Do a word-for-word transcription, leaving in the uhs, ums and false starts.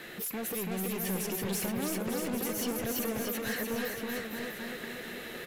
Смотри, медицинский персонал проводит все процессы.